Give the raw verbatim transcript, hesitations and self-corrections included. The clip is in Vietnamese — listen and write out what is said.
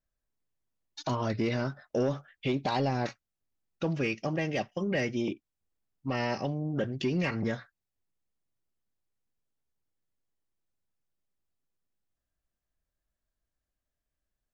Ờ vậy hả? Ủa, hiện tại là công việc ông đang gặp vấn đề gì mà ông định chuyển ngành vậy?